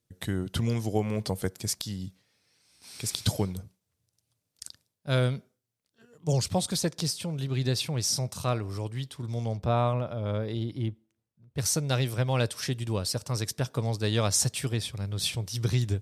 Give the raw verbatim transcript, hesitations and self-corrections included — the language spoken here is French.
que tout le monde vous remonte en fait? Qu'est-ce qui, qu'est-ce qui trône? euh, Bon, je pense que cette question de l'hybridation est centrale aujourd'hui. Tout le monde en parle euh, et, et personne n'arrive vraiment à la toucher du doigt. Certains experts commencent d'ailleurs à saturer sur la notion d'hybride